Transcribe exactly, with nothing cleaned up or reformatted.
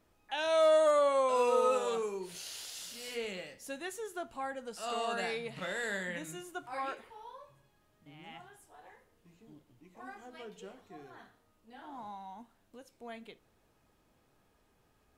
Oh! Oh, shit. So this is the part of the story. Oh, that burn. This is the part... Are you cold? Nah. You want a sweater? You can, you can have my jacket. No. Aww. Let's blanket.